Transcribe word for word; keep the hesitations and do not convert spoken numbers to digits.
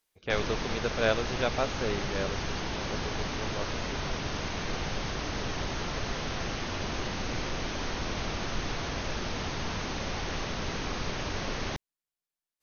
Que aí eu dou comida pra elas e já passei. E elas costumam fazer tudo por volta assim.